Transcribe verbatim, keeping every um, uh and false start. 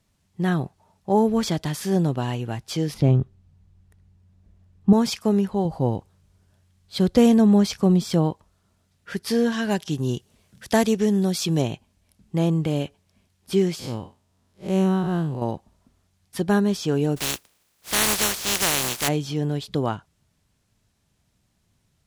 なお、応募者多数の場合は抽選。申し込み方法。所定の申込書、普通はがきにふたりぶんの氏名、年齢、住所、電話番号、燕市及び三条市以外に在住の人は、